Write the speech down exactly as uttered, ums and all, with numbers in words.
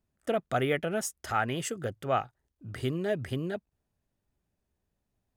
त्र पर्यटनस्थानेषु गत्वा भिन्न भिन्न